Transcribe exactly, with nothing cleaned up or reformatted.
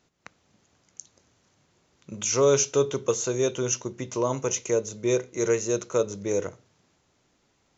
джой что ты посоветуешь купить лампочки от сбер и розетка от сбера